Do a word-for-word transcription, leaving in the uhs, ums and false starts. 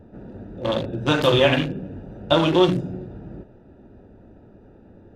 الذكر يعني أو الأنثى.